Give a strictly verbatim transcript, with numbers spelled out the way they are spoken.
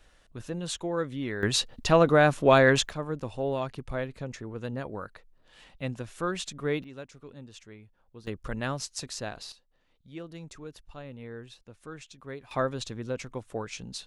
Within a score of years, telegraph wires covered the whole occupied country with a network, and the first great electrical industry was a pronounced success, yielding to its pioneers the first great harvest of electrical fortunes.